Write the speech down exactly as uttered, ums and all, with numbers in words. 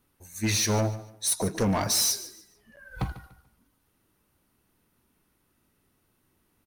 visual scotomas.